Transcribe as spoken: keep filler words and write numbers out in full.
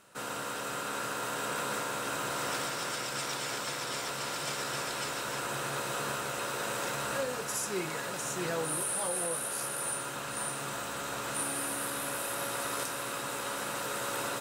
Let's see here. Let's see how, how it works.